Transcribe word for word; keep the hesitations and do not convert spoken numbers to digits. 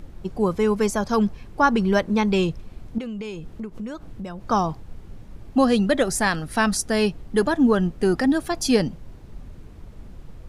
của vê o vê Giao thông qua bình luận nhan đề "Đừng để đục nước béo cò". Mô hình bất động sản farmstay được bắt nguồn từ các nước phát triển.